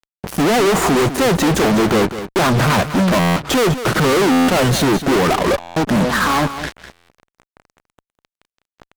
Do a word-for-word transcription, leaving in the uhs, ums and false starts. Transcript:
只要有符合这几种这个样态，嗯，就可以算是过劳了。嗯，好。